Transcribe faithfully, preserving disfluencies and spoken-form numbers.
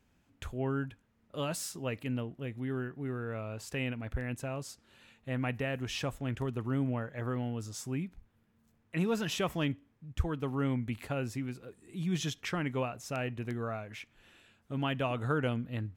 toward us, like in the like we were we were uh, staying at my parents' house, and my dad was shuffling toward the room where everyone was asleep, and he wasn't shuffling toward the room because he was uh, he was just trying to go outside to the garage. But my dog heard him and